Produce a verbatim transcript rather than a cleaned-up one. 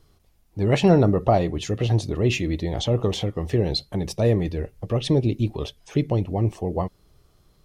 The rational number pi, which represents the ratio between a circle's circumference and its diameter, approximately equals three point one four one.